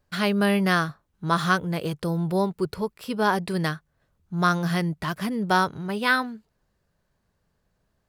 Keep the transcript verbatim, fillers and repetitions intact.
ꯑꯣꯄꯦꯟꯍꯥꯏꯃꯔꯅ ꯃꯍꯥꯛꯅ atom bomb ꯄꯨꯊꯣꯛꯈꯤꯕ ꯑꯗꯨꯅ ꯃꯥꯡꯍꯟ ꯇꯥꯛꯍꯟꯕ ꯃꯌꯥꯝ